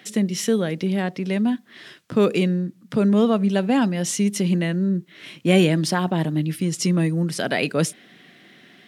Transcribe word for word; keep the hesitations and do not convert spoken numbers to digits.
fuldstændig sidder i det her dilemma på en, på en måde, hvor vi lader være med at sige til hinanden, ja, jamen, så arbejder man jo firs timer i ugen, så er der ikke også